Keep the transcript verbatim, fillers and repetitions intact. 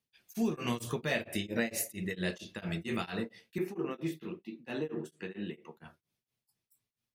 Furono scoperti resti della città medievale che furono distrutti dalle ruspe dell'epoca.